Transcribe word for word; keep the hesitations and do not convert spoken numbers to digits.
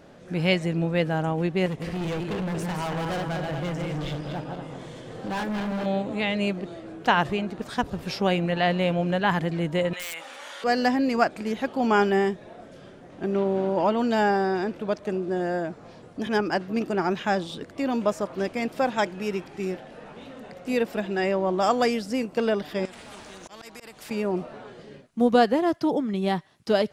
بهذه المبادرة ويبارك فيها وكل مساحة وضربها بهذه المبادرة، لأنه يعني بتعرفي أنت بتخفف شوي من الآلام ومن القهر اللي دقناه. ولا هني وقت اللي يحكوا معنا إنه قالوا لنا أنتم بدكم نحن مقدمينكم على الحج، كثير انبسطنا، كانت فرحة كبيرة كثير كثير فرحنا يا والله. الله يجزيهم كل الخير، الله يبارك فيهم. مبادرة أمنية تؤكد